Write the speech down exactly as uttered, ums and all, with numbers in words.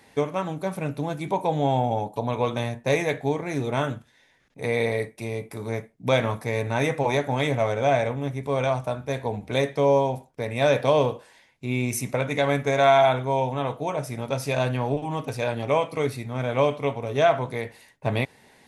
Jordan nunca enfrentó un equipo como, como el Golden State de Curry y Durant, eh, que, que- que, bueno, que nadie podía con ellos, la verdad. Era un equipo, ¿verdad?, bastante completo, tenía de todo. Y si prácticamente era algo, una locura, si no te hacía daño uno, te hacía daño el otro, y si no era el otro, por allá, porque también